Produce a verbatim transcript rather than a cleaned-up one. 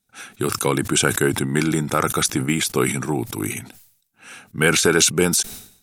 jotka oli pysäköity millin tarkasti viistoihin ruutuihin. Mercedes-Benz